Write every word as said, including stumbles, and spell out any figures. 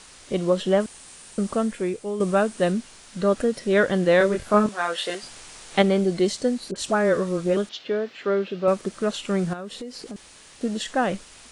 It was left in country all about them, dotted here and there with farmhouses, and in the distance the spire of a village church rose above the clustering houses and to the sky.